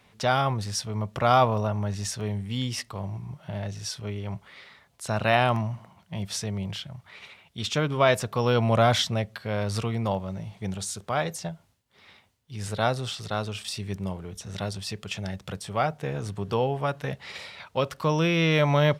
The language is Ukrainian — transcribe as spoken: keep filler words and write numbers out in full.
зі своїми правилами, зі своїм військом, зі своїм царем і всім іншим. І що відбувається, коли мурашник зруйнований? Він розсипається, і зразу ж, зразу ж всі відновлюються, зразу всі починають працювати, збудовувати. От коли ми